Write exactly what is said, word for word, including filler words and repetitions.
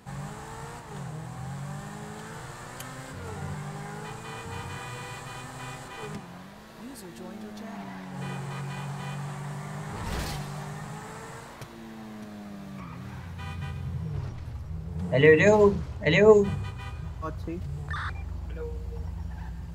User joined your channel. Hello, hello, hello. What's he?